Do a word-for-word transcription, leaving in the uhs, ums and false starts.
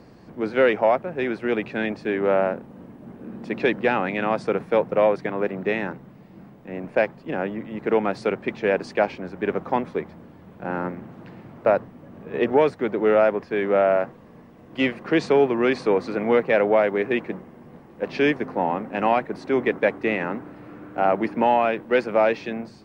was very hyper. He was really keen to, uh, to keep going, and I sort of felt that I was going to let him down. In fact, you know, you, you could almost sort of picture our discussion as a bit of a conflict. Um, but it was good that we were able to uh, give Chris all the resources and work out a way where he could achieve the climb and I could still get back down uh, with my reservations